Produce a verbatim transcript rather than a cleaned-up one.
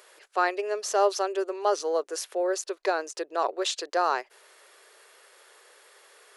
finding themselves under the muzzle of this forest of guns, did not wish to die.